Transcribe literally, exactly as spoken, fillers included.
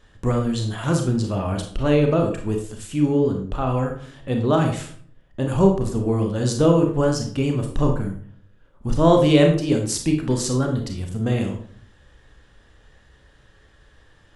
Brothers and husbands of ours play about with the fuel and power and life and hope of the world as though it was a game of poker, with all the empty, unspeakable solemnity of the male.